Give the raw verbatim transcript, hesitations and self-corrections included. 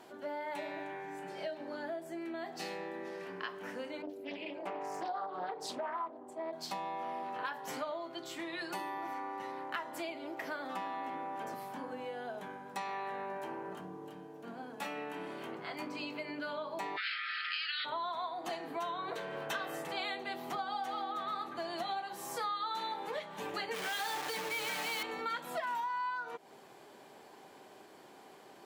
best. It wasn't much. I couldn't feel so much right to touch. I've told the truth. I didn't come to fool you. Uh, and even though it all went wrong, I'll stand before the Lord of Song with nothing in my tongue.